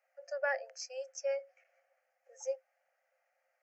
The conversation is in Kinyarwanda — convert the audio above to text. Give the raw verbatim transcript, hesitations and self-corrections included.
tuba incike